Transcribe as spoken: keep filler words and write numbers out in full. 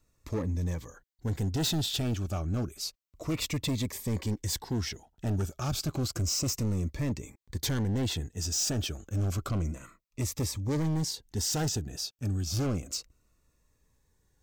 important than ever. When conditions change without notice, quick strategic thinking is crucial, and with obstacles consistently impending, determination is essential in overcoming them. It's this willingness, decisiveness, and resilience